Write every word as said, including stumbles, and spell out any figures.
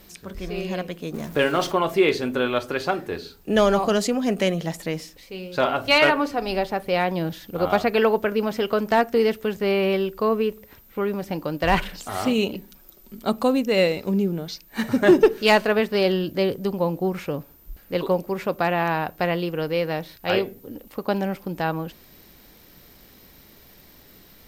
porque sí. mi hija era pequeña. ¿Pero no os conocíais entre las tres antes? No, nos no. conocimos en tenis las tres. Sí. O sea, ya éramos amigas hace años. Lo ah. que pasa es que luego perdimos el contacto y después del COVID nos volvimos a encontrar. Ah. Sí, el COVID de uniunos. Y a través del, de, de un concurso, del concurso para, para el libro de Edas. Ahí Ay. fue cuando nos juntamos.